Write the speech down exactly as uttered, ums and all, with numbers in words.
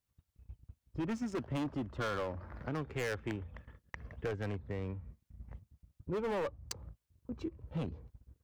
See, this is a painted turtle. I don't care if he does anything. Leave him alone. Would you? Hey,